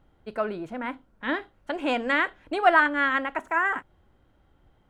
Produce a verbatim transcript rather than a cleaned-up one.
ที่เกาหลีใช่ไหมอ่ะฉันเห็นนะนี่เวลางานนะกัสก้า